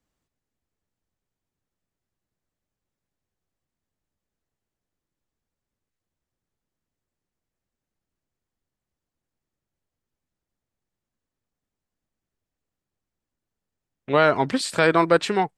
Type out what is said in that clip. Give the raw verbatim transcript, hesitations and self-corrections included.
Ouais, en plus, il travaillait dans le bâtiment.